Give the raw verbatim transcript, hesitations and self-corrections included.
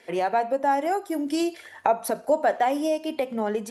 बढ़िया बात बता रहे हो, क्योंकि अब सबको पता ही है कि टेक्नोलॉजी